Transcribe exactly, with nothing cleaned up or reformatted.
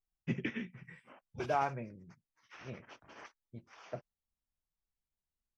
ラーメンね、行った